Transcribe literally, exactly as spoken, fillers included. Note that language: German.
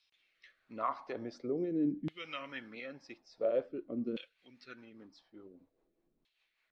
Nach der misslungenen Übernahme mehren sich Zweifel an der Unternehmensführung.